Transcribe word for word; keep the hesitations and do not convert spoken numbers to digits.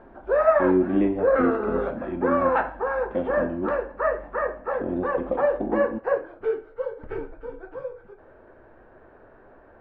So you really have to use cash, but you don't have cash on you. So you just take out a photo.